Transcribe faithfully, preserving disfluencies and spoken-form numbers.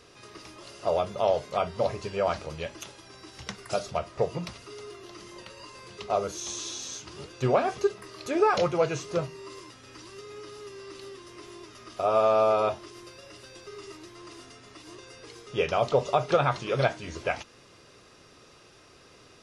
Oh, I'm, oh, I'm not hitting the icon yet. That's my problem. I was... Do I have to do that, or do I just... Uh... uh... Yeah, no, I've got... I'm gonna have to... I'm gonna have to use a dash.